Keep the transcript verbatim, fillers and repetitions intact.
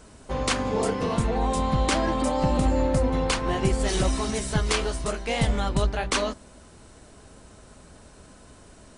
Por tu amor, tu amor. Me dicen loco mis amigos, ¿por qué no hago otra cosa?